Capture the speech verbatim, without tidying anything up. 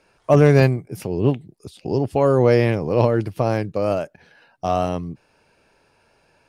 other than it's a little, it's a little far away and a little hard to find, but um,